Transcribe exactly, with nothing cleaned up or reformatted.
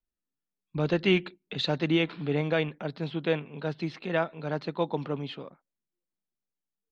Batetik, esatariek beren gain hartzen zuten gas-hizkera garatzeko konpromisoa.